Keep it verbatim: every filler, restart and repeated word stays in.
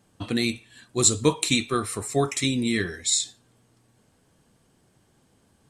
Company was a bookkeeper for fourteen years.